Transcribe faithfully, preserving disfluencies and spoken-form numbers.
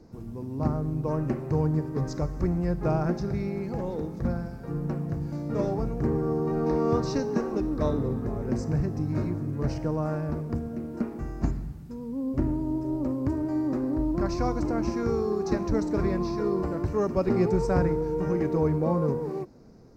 Landonje, donje, vinska quinje, dajli holve. No one will shit in the color, maris mehdiv mushkalam. Kashagas tar shu, tien turskal vi en shu, na klur budding yetu sari, hu yadoi monu.